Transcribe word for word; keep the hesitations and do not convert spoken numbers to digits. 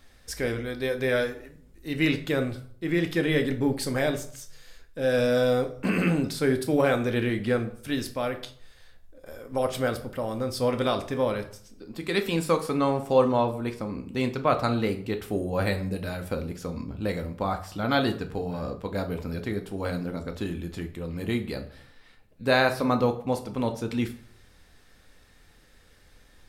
Ska jag, det, det, i, vilken, I vilken regelbok som helst eh, så är ju två händer i ryggen, frispark, eh, vart som helst på planen. Så har det väl alltid varit. Jag tycker det finns också någon form av, liksom, det är inte bara att han lägger två händer där för att liksom lägga dem på axlarna lite på, på Gabriel. Jag tycker två händer ganska tydligt trycker dem i ryggen. Det som man dock måste på något sätt lyfta